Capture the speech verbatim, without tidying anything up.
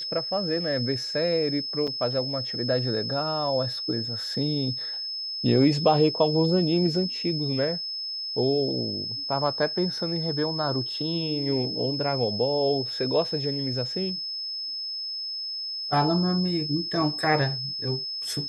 para fazer, né? Ver série, pro- fazer alguma atividade legal, as coisas assim. E eu esbarrei com alguns animes antigos, né? Ou tava até pensando em rever um Narutinho, ou um Dragon Ball. Você gosta de animes assim? Fala, meu amigo. Então, cara, eu